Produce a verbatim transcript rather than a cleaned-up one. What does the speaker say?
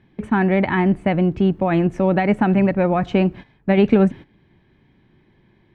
six hundred seventy points. So that is something that we're watching very closely.